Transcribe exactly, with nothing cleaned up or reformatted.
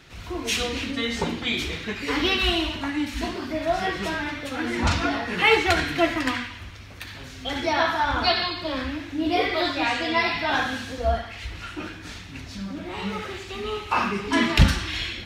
Come sono tutti i stupidi? Vieni, dopo te lo hai solo ma già, già con mi devo cristianare il